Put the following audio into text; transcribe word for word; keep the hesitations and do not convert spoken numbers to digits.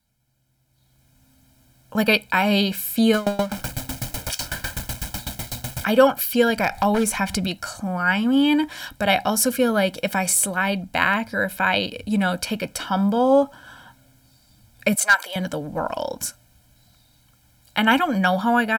like I, I feel, I don't feel like I always have to be climbing, but I also feel like if I slide back or if I, you know, take a tumble, it's not the end of the world. And I don't know how I got